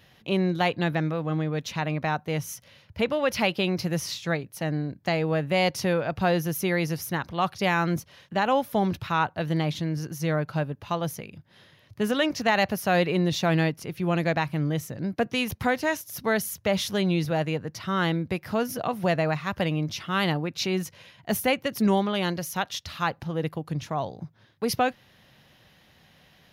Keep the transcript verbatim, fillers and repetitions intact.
In late November, when we were chatting about this, people were taking to the streets and they were there to oppose a series of snap lockdowns. That all formed part of the nation's zero COVID policy. There's a link to that episode in the show notes if you want to go back and listen. But these protests were especially newsworthy at the time because of where they were happening in China, which is a state that's normally under such tight political control. We spoke